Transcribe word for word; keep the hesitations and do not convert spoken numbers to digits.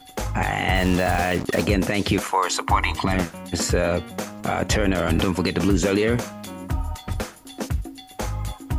And uh, again, thank you for supporting Clarence uh, uh, Turner. And don't forget the blues earlier.